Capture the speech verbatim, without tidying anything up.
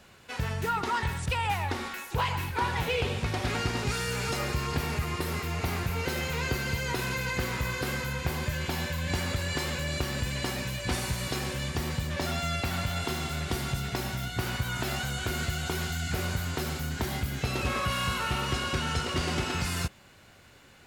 You're running scared, sweating from the heat.